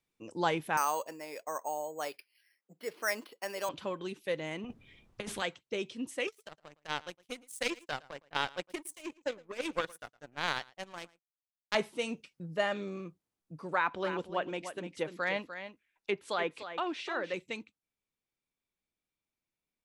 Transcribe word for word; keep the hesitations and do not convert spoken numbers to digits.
life out and they are all like different and they don't totally fit in, it's like they can say stuff like that. Like kids say stuff like that. Like kids say way worse stuff than that. And like I think them grappling, grappling with what with makes, what them, makes different, them different, it's like, it's like oh sure, oh, they think